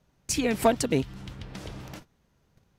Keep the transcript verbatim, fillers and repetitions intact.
here in front of me.